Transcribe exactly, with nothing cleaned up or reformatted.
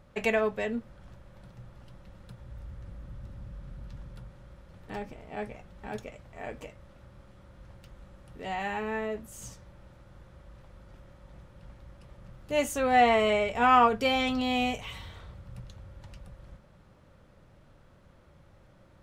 Like it open. Okay, okay, okay, okay. That's... this way. Oh, dang it.